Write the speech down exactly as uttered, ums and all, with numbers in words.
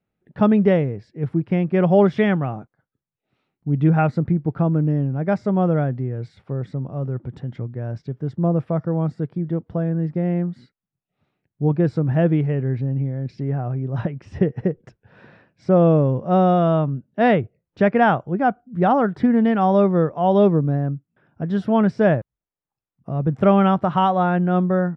coming days, if we can't get a hold of Shamrock, we do have some people coming in, and I got some other ideas for some other potential guests. If this motherfucker wants to keep playing these games, we'll get some heavy hitters in here and see how he likes it. So, um, hey, check it out. We got y'all are tuning in all over, all over, man. I just want to say, I've uh, been throwing out the hotline number.